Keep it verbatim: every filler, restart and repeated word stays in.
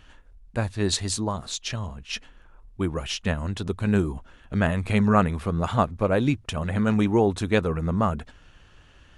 That is his last charge. We rushed down to the canoe. A man came running from the hut, but I leaped on him and we rolled together in the mud.